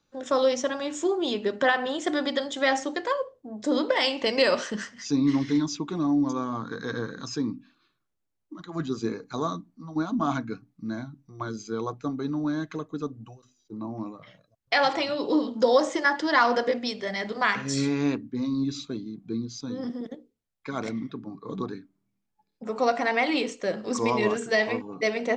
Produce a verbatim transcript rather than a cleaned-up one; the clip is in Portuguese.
me falou isso era meio formiga. Pra mim, se a bebida não tiver açúcar, tá tudo bem, entendeu? Sim, não tem açúcar não. Ela é, é, assim, como é que eu vou dizer? Ela não é amarga, né? Mas ela também não é aquela coisa doce, não. Ela Ela tem o, o doce natural da bebida, né? Do mate. é bem isso aí, bem isso aí. Uhum. Cara, é muito bom. Eu adorei. Vou colocar na minha lista. Os mineiros Coloca, por devem, favor. devem ter